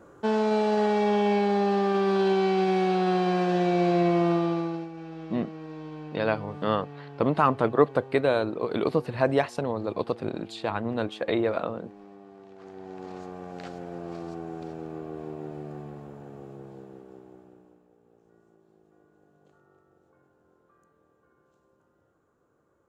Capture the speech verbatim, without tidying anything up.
إمم. يا لهوي! آه. طب أنت عن تجربتك كده ال القطط الهادية أحسن والّا القطط الشعنونة الشقية بقى؟